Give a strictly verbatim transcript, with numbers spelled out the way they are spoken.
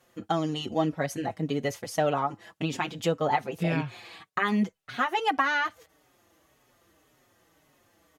only one person that can do this for so long when you're trying to juggle everything. Yeah. And having a bath